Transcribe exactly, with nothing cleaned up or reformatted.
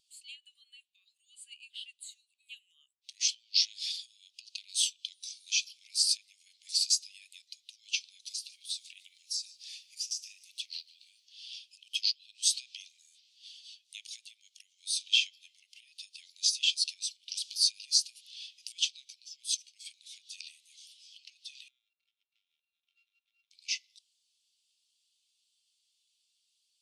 Уследованной погрозы их життю нема. Прошло уже полтора суток. Значит, мы расцениваем их состояние. То двое человек остаются в реанимации. Их состояние тяжелое. Оно тяжелое, но стабильное. Необходимое проводится лечебное мероприятие, диагностический осмотр специалистов. И два человека находятся в профильных отделениях. Отделениях.